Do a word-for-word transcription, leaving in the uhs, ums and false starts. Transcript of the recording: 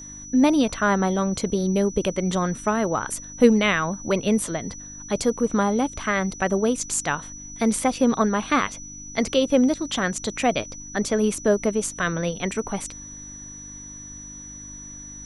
Many a time I longed to be no bigger than John Fry was, whom now, when insolent, I took with my left hand by the waist-staff and set him on my hat, and gave him little chance to tread it until he spoke of his family and requested